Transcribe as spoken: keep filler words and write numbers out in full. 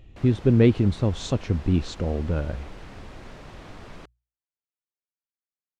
He's been making himself such a beast all day.